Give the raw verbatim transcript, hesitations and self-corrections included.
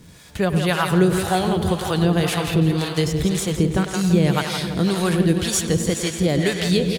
Fleur Gérard Lefranc, l'entrepreneur et champion du monde des sprints, s'est éteint hier. Un nouveau jeu de piste cet été à Le Biais.